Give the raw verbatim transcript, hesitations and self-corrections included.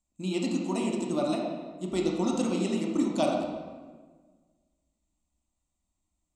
நீ எதுக்கு குடை எடுத்துட்டு வரல? இப்ப இந்த கொளுத்துற வெயில்ல எப்படி உட்காருது?